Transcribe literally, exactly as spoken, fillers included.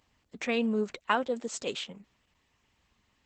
The train moved out of the station.